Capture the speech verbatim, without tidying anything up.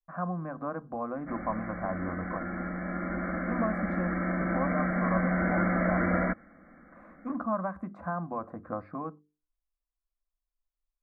همون مقدار بالای دوپامین رو تجربه کنه. این باعث میشه که بازم سراغ پوند. این کار وقتی چند بار تکرار شد